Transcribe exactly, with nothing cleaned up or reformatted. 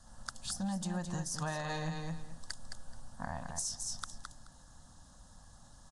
I'm just gonna do it this way. All right.